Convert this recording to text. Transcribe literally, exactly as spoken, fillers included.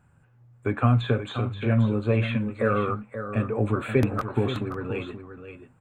The concepts of generalization, error, and overfitting are closely related.